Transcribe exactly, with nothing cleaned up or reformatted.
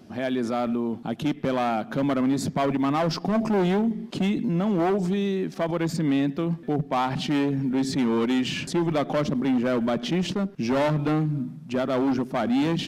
realizado aqui pela Câmara Municipal de Manaus concluiu que não houve favorecimento por parte dos senhores Silvio da Costa Bringel Batista, Jordan de Araújo Farias